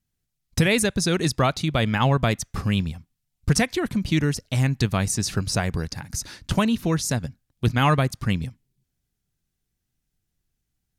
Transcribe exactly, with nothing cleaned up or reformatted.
Today's episode is brought to you by Malwarebytes Premium. Protect your computers and devices from cyber attacks twenty-four seven with Malwarebytes Premium.